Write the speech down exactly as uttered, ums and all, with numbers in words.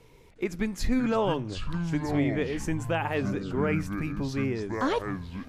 It's been too long since we since that has graced people's ears. I